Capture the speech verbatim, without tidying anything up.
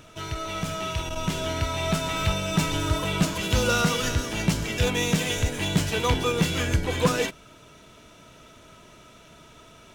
Je n'en peux plus, pourquoi